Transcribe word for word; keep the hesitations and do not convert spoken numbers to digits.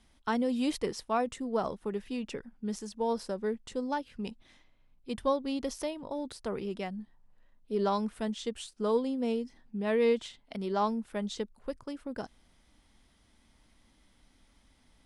I know Eustace far too well for the future Missus Bolsover to like me. It will be the same old story again. A long friendship slowly made, marriage, and a long friendship quickly forgot.